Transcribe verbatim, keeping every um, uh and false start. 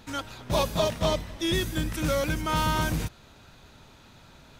Up, up, up, evening till early man.